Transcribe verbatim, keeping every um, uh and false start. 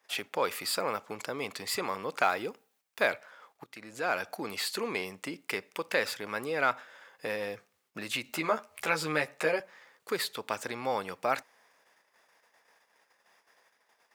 Ci puoi fissare un appuntamento insieme a un notaio per utilizzare alcuni strumenti che potessero in maniera eh, legittima trasmettere questo patrimonio part-